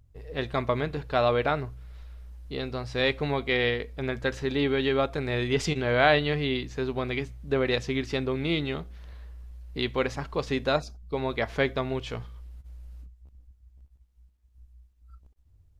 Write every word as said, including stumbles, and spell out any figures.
el campamento es cada verano. Y entonces como que en el tercer libro yo iba a tener diecinueve años y se supone que debería seguir siendo un niño. Y por esas cositas como que afecta mucho.